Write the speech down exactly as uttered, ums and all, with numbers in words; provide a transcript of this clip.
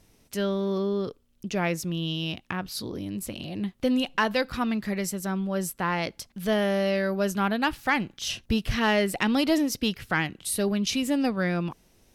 still drives me absolutely insane. Then the other common criticism was that there was not enough French, because Emily doesn't speak French. So when she's in the room,